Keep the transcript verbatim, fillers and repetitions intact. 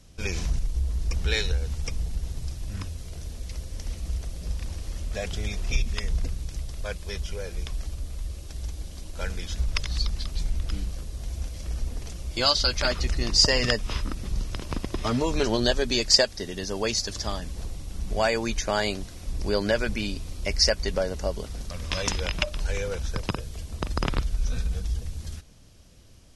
pleasure mm. that will keep him perpetually conditioned. Mm. He also tried to say that our movement will never be accepted. It is a waste of time. Why are we trying? We'll never be accepted by the public. But why I have accepted?